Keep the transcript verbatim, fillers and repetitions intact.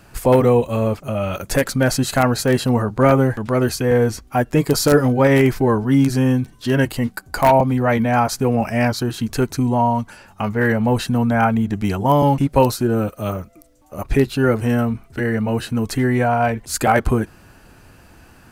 photo of uh, a text message conversation with her brother. Her brother says, I think a certain way for a reason. Jenna can call me right now. I still won't answer. She took too long. I'm very emotional now. I need to be alone. He posted a, a, a picture of him, very emotional, teary-eyed. Sky put,